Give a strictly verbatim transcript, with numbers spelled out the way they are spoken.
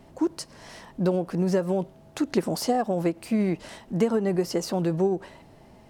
coûte. Donc nous avons, toutes les foncières ont vécu des renégociations de baux